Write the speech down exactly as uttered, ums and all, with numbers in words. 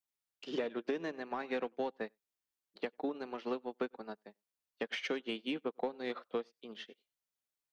Для людини немає роботи, яку неможливо виконати, якщо її виконує хтось інший.